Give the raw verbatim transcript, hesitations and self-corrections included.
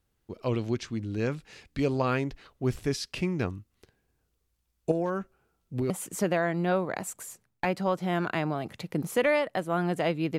out of which we live be aligned with this kingdom? Or will... So there are no risks. I told him I'm willing to consider it as long as I view the